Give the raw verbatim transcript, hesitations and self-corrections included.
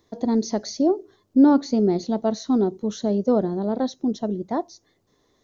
La transacció no eximeix la persona posseïdora de les responsabilitats